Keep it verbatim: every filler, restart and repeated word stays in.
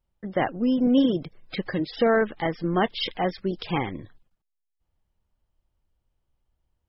that we need to conserve as much as we can.